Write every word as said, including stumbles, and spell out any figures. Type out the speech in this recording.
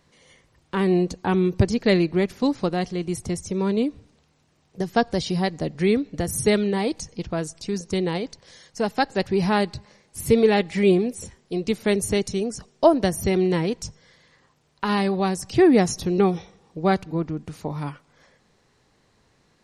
And I'm particularly grateful for that lady's testimony. The fact that she had the dream the same night, it was Tuesday night. So the fact that we had similar dreams in different settings on the same night, I was curious to know what God would do for her.